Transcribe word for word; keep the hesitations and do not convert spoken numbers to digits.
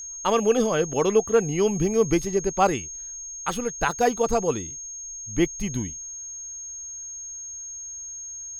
আমার মনে হয় বড়লোকরা নিয়ম ভেঙেও বেঁচে যেতে পারে। আসলে টাকাই কথা বলে। ব্যক্তি দুই